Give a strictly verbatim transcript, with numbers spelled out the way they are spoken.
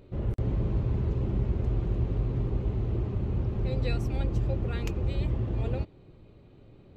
اینجا آسمان چه خوب رنگی معلوم